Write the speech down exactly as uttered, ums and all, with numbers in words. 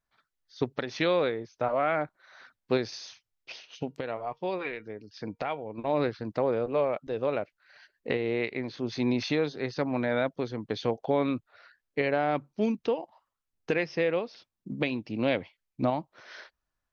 Su precio estaba pues súper abajo de- del centavo, ¿no? Del centavo de dólar. De dólar. Eh, en sus inicios esa moneda pues empezó con, era punto tres ceros veintinueve, ¿no?